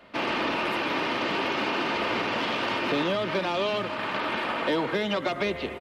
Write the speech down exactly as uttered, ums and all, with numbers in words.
Señor senador Eugenio Capeche.